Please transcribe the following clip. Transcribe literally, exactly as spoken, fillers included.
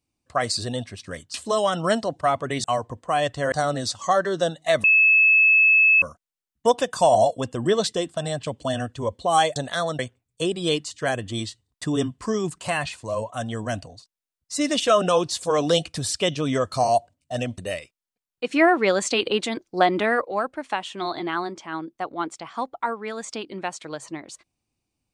prices and interest rates. Flow on rental properties, our proprietary town is harder than ever. Book a call with the Real Estate Financial Planner to apply an Allen eighty-eight strategies to improve cash flow on your rentals. See the show notes for a link to schedule your call and in today. If you're a real estate agent, lender, or professional in Allentown that wants to help our real estate investor listeners,